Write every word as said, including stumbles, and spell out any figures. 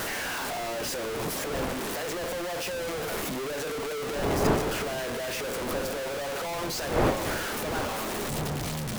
Uh, so, thanks a lot for watching. You guys have a great day. Stay subscribed. Dasher from Cuts Forever dot com. Signing off. Bye-bye.